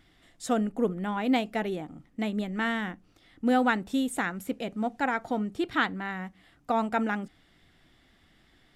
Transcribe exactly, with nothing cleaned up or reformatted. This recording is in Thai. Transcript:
ชนกลุ่มน้อยในกะเหรี่ยงในเมียนมาเมื่อวันที่สามสิบเอ็ดมกราคมที่ผ่านมากองกำลัง